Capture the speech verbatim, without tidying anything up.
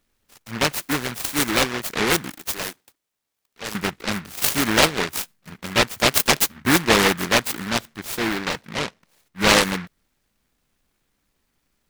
And that's even three levels already. It's like and the and three levels, and that's that's that's big already. That's enough to say that no, you are in a